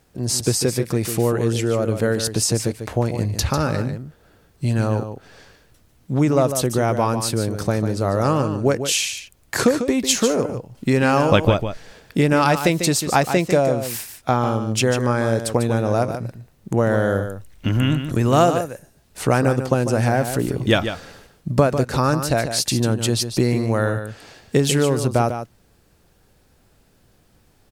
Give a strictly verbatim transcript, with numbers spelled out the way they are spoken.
and specifically for Israel at a very specific point in time, you know, we love to grab onto and claim as our own, which could be true, you know? Like what? You know, I think just, I think of um, Jeremiah twenty-nine eleven, where mm-hmm. we love it, for I know the plans I have for you. Yeah. But the context, you know, just being where Israel is about